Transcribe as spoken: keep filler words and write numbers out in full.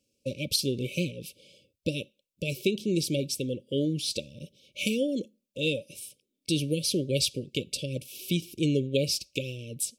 They absolutely have. But by thinking this makes them an all-star, how on earth does Russell Westbrook get tied fifth in the West guards